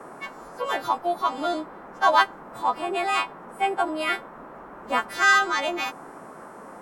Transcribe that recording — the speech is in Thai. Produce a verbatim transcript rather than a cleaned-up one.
ก็เหมือนของกูของมึงแต่ว่าขอแค่นี้แหละเส้นตรงเนี้ยอยากข้ามมาได้ไหม